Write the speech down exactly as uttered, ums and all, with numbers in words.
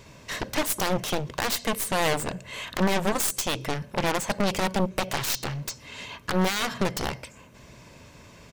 Dass dein Kind beispielsweise an der Wursttheke oder was hatten wir gerade im Bäckerstand am Nachmittag